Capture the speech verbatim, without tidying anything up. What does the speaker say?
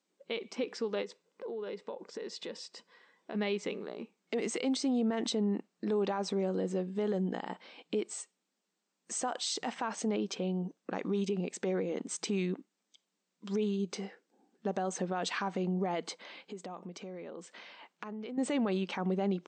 it ticks all those all those boxes just amazingly. It's interesting you mention Lord Asriel as a villain there. It's such a fascinating like reading experience to read La Belle Sauvage having read his Dark Materials. And in the same way you can with any